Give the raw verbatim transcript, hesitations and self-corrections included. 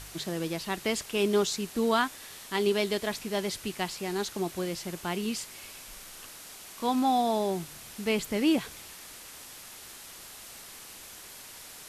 Museo de Bellas Artes, que nos sitúa al nivel de otras ciudades picasianas como puede ser París. ¿Cómo ve este día?